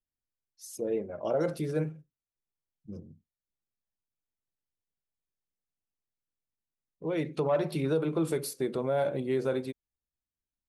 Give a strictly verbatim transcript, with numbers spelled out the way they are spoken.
सही में। और अगर चीजें हम्म, वही तुम्हारी चीजें बिल्कुल फिक्स थी, तो मैं ये सारी चीज